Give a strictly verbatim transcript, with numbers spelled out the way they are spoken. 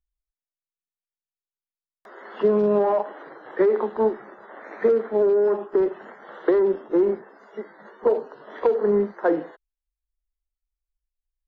信を警告、政府をもって米英と四国に対し